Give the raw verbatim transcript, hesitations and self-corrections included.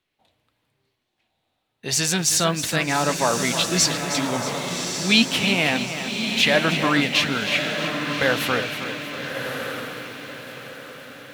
This isn't something out of our reach. This is doable. We can, Chadron Berea Church, bear fruit.